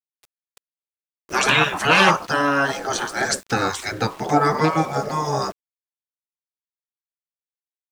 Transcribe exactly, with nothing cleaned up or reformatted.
Pues de flauta y cosas de estas, que tampoco era malo, no.